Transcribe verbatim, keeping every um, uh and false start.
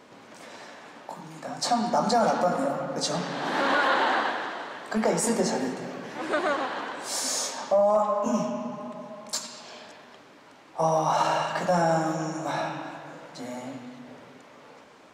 겁니다. 참 남자가 나빴네요. 그렇죠? 그러니까 있을 때 잘해야 돼요. 어, 어, 그 다음